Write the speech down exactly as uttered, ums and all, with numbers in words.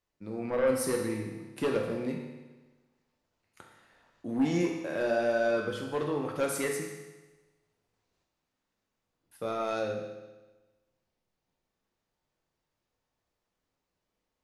ومروان سري كده فاهمني. وبشوف برضو محتوى سياسي. ف